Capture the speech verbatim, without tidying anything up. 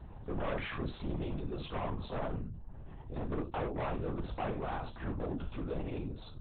The rush was seeming in the strong sun, and the outline of the spyglass trembled through the haze.